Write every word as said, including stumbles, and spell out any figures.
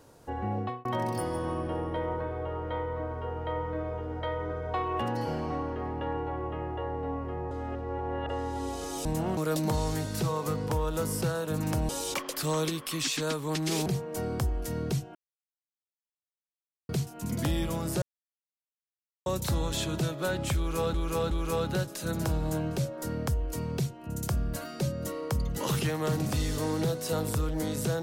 نور ما میتابه بالا سر مو، تاریک شب و نور بیرون زد تو شده بجورا دورا دورادتمون. آخ که من دیوونتم ظلم میزن